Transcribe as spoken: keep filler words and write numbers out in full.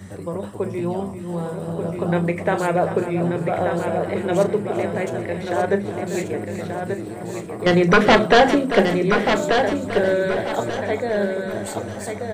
بروح كل يوم وكنا بنجتمع بقى كل يوم بقى. احنا برضو الكليه بتاعتنا كانت شهاده شهاده يعني الدفعه بتاعتي كانت الدفعه بتاعتي اكتر حاجه حاجه